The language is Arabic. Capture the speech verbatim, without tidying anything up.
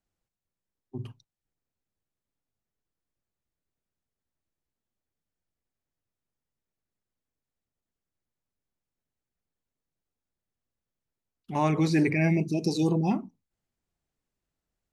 اه، الجزء اللي كان من ثلاثة زورو معاه.